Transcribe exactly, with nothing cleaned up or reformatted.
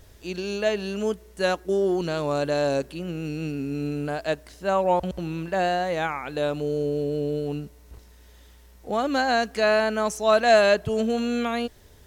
إلا المتقون ولكن أكثرهم لا يعلمون وما كان صلاتهم عند